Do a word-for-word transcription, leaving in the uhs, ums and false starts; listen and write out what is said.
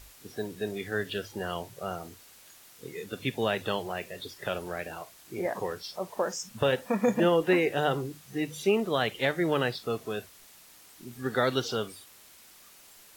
than, than we heard just now. Um, the people I don't like, I just cut them right out. Yeah, of course. Of course. But no, they. Um, it seemed like everyone I spoke with, regardless of